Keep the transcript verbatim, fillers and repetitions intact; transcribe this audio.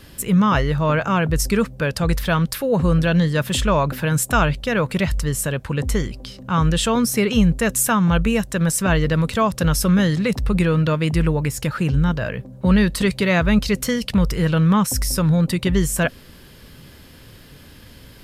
I maj har arbetsgrupper tagit fram tvåhundra nya förslag för en starkare och rättvisare politik. Andersson ser inte ett samarbete med Sverigedemokraterna som möjligt på grund av ideologiska skillnader. Hon uttrycker även kritik mot Elon Musk som hon tycker visar